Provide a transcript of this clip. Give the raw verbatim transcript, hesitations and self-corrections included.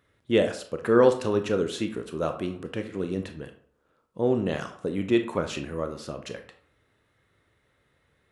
Yes, but girls tell each other secrets without being particularly intimate. Own now that you did question her on the subject.